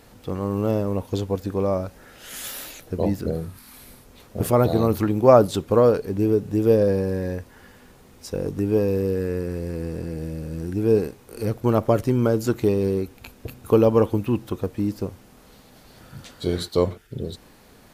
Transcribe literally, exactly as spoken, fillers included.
non è una cosa particolare, capito? Okay. Puoi fare anche un altro linguaggio, però deve, deve, cioè deve, deve, è come una parte in mezzo che, che collabora con tutto, capito? Giusto, giusto.